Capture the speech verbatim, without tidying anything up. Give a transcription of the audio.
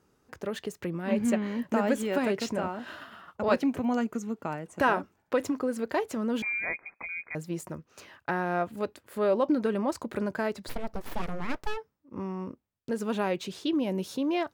трошки сприймається Мгм. Та, є таке, небезпечно. та. А От, потім помаленьку звикається, та, так? потім, коли звикається, воно вже звісно. Е, от в лобну долю мозку проникають абсолютно фермати, м, незважаючи хімія, не хімія,